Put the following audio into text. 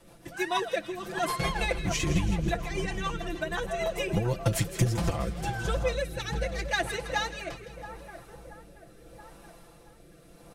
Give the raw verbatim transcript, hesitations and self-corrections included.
انت موتك واخلص منك. شيرين لك اي نوع من البنات انت؟ وقفت كذب بعد. شوفي لسه عندك اكاسيد ثانيه.